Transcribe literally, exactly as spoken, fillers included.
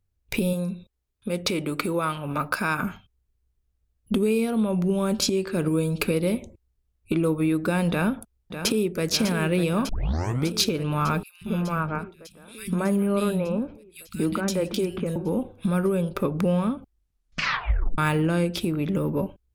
piny me tedo ki wango makar. Dwero ma bunga tye ka rweny kwede i lobo Uganda tye i pacen aryo dichiel mwaka ki mwaka ma nyuto ni Uganda tye i kin lobo ma rweny pa bunga malo ki i wi lobo.